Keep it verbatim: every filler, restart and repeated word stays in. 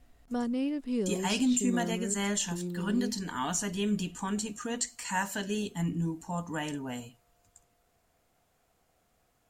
Die Eigentümer der Gesellschaft gründeten außerdem die Pontypridd, Caerphilly and Newport Railway.